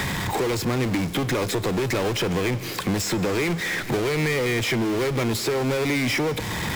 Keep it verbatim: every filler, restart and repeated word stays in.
כל הזמן הם בעיתות לארצות הברית להראות שהדברים מסודרים. גורם שמעורה בנושא אומר לי, שוב